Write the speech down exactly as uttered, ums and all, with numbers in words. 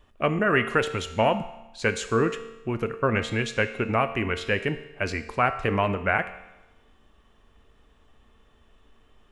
"A Merry Christmas, Bob," said Scrooge, with an earnestness that could not be mistaken, as he clapped him on the back.